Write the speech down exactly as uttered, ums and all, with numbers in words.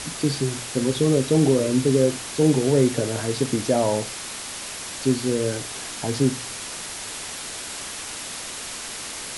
就是怎么说呢？中国人这个中国胃可能还是比较，就是还是